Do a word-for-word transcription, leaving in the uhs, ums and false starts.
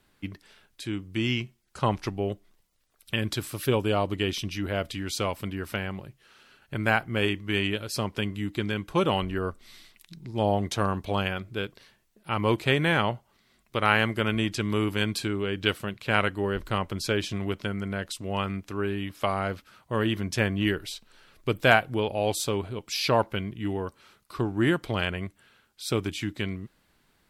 to be comfortable and to fulfill the obligations you have to yourself and to your family. And that may be something you can then put on your long-term plan, that I'm okay now, but I am going to need to move into a different category of compensation within the next one, three, five, or even ten years. But that will also help sharpen your career planning so that you can